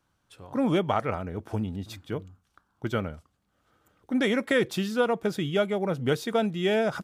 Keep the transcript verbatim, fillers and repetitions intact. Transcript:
그렇죠. 그럼 왜 말을 안 해요? 본인이 직접. 음. 그잖아요. 근데 이렇게 지지자들 앞에서 이야기하고 나서 몇 시간 뒤에